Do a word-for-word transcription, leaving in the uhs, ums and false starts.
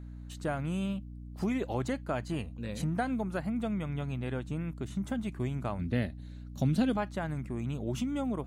시장이 구일 어제까지 네. 진단검사 행정명령이 내려진 그 신천지 교인 가운데 검사를 받지 않은 교인이 오십 명으로